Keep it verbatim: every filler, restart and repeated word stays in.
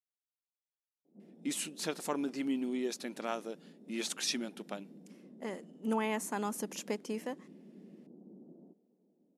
Isso, de certa forma, diminui esta entrada e este crescimento do P A N? Uh, não é essa a nossa perspectiva.